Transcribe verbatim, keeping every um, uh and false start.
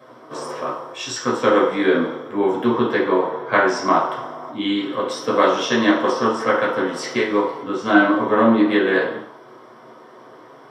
Wszystko, co robiłem, było w duchu tego charyzmatu. I od Stowarzyszenia Apostolstwa Katolickiego doznałem ogromnie wiele